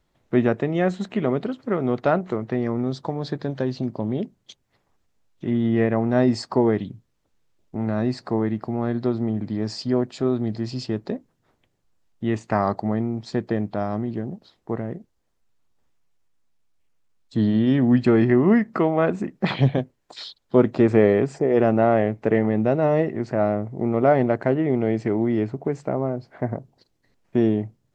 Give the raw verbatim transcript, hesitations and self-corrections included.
Pues ya tenía sus kilómetros, pero no tanto. Tenía unos como setenta y cinco mil y era una Discovery. Una Discovery como del dos mil dieciocho, dos mil diecisiete y estaba como en setenta millones por ahí. Sí, uy, yo dije, uy, ¿cómo así? Porque se ve, era nave, tremenda nave. O sea, uno la ve en la calle y uno dice, uy, eso cuesta más. Sí.